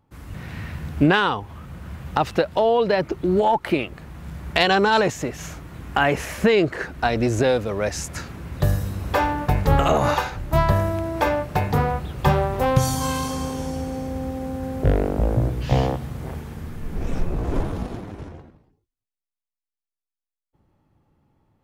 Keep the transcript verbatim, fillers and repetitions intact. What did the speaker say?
Now, after all that walking and analysis, I think I deserve a rest. Ugh.